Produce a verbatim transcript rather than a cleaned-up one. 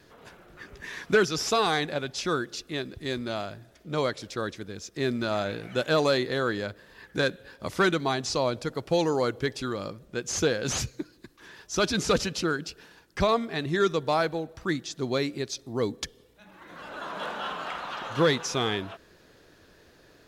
There's a sign at a church in, in uh, no extra charge for this, in uh, the L A area that a friend of mine saw and took a Polaroid picture of that says, such and such a church, come and hear the Bible preached the way it's wrote. Great sign.